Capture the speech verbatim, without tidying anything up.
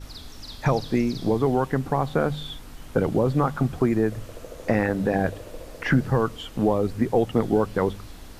Healthy was a work in process, that it was not completed, and that Truth Hurts was the ultimate work that was